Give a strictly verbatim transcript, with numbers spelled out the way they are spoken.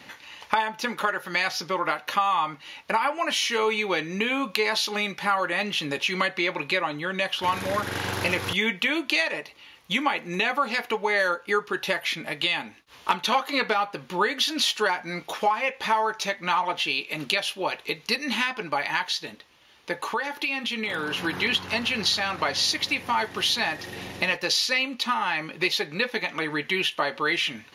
Hi, I'm Tim Carter from Ask The Builder dot com, and I want to show you a new gasoline-powered engine that you might be able to get on your next lawnmower. And if you do get it, you might never have to wear ear protection again. I'm talking about the Briggs and Stratton Quiet Power technology, and guess what? It didn't happen by accident. The crafty engineers reduced engine sound by sixty-five percent, and at the same time, they significantly reduced vibration.